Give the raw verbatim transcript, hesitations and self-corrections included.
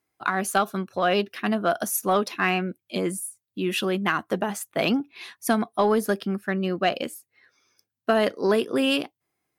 are self-employed, kind of a, a slow time is usually not the best thing. So I'm always looking for new ways. But lately,